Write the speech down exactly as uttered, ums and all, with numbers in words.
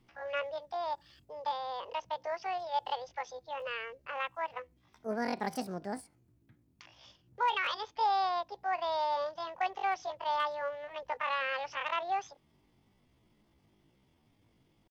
un ambiente de respetuoso y de predisposición a, al acuerdo. ¿Hubo reproches mutuos? Bueno, en este tipo de, de encuentros siempre hay un momento para los agravios.